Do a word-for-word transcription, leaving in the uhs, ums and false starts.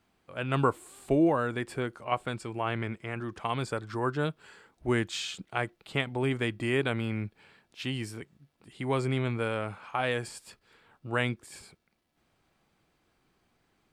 At number four, they took offensive lineman Andrew Thomas out of Georgia, which I can't believe they did. I mean, geez, he wasn't even the highest ranked